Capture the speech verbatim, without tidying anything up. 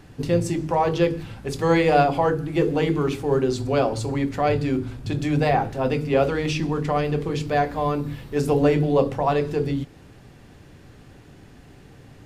Intensive project. It's very uh, hard to get laborers for it as well. So we've tried to, to do that. I think the other issue we're trying to push back on is the label of product of the year.